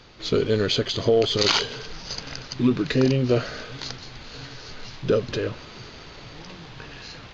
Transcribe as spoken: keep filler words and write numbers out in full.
So it intersects the hole, so it's lubricating the dovetail.